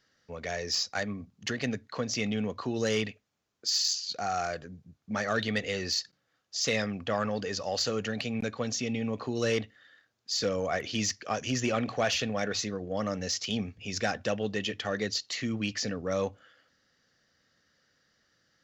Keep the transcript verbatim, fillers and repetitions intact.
Well, guys, I'm drinking the Quincy Enunwa Kool-Aid. Uh, my argument is Sam Darnold is also drinking the Quincy Enunwa Kool-Aid. So I, he's uh, he's the unquestioned wide receiver one on this team. He's got double-digit targets two weeks in a row.